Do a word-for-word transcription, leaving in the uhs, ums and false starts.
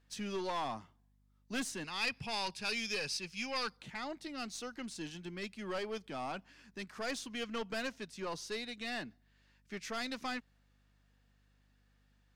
to the law. Listen, I, Paul, tell you this. If you are counting on circumcision to make you right with God, then Christ will be of no benefit to you. I'll say it again. If you're trying to find